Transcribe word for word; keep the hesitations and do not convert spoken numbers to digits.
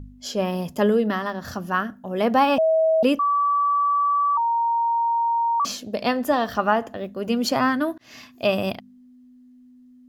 שתלוי מעל הרחבה, עולה באש, באמצע רחבת הריקודים שלנו,